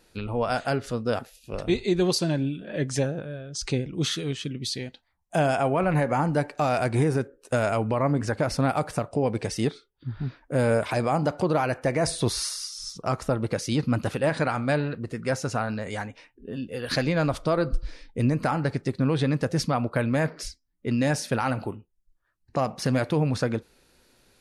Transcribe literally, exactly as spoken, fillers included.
اللي هو ألف ضعف. إذا وصلنا الإكزا سكيل وش وش اللي بيصير؟ أولاً هيبقى عندك أجهزة أو برامج ذكاء صناعي أكثر قوة بكثير. هيبقى عندك قدرة على التجسس أكثر بكثير. ما أنت في الآخر عمال بتتجسس عن يعني خلينا نفترض إن أنت عندك التكنولوجيا إن أنت تسمع مكالمات الناس في العالم كله. طب سمعتهم وسجل